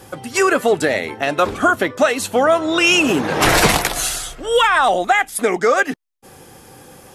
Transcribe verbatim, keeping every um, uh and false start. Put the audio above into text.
A beautiful day, and the perfect place for a lean. Wow, that's no good.